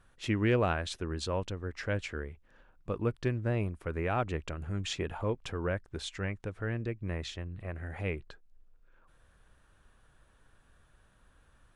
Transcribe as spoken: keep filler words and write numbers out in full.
She realized the result of her treachery, but looked in vain for the object on whom she had hoped to wreak the strength of her indignation and her hate.